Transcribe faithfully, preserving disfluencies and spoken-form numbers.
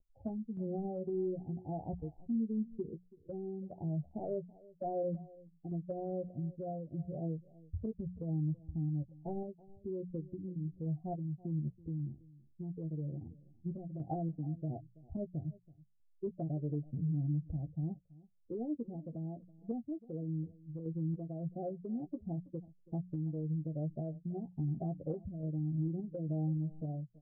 continuality and our opportunity to expand our highest selves and evolve and grow into our purpose here on this planet as spiritual beings who are having a human experience, not the other way around. We talk about all the things that podcast. We've got evolution here on this podcast. We also talk about the hustling versions of ourselves and not the toxic hustling versions of ourselves. Not, um, that's old paradigm. We don't go there on this show.